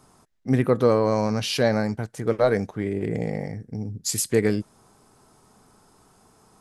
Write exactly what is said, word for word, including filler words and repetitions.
Mi ricordo una scena in particolare in cui mm, si spiega il